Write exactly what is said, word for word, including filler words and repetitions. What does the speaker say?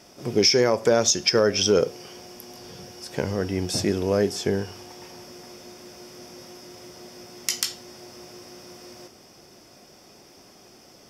I'm going to show you how fast it charges up. It's kind of hard to even see the lights here.